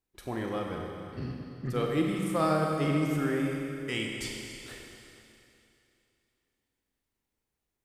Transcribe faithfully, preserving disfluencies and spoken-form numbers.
twenty eleven. So eighty-five, eighty-three, eight.